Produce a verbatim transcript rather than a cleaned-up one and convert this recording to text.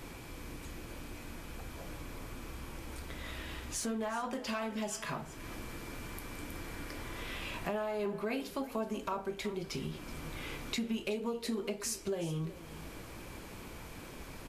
So now the time has come, and I am grateful for the opportunity to be able to explain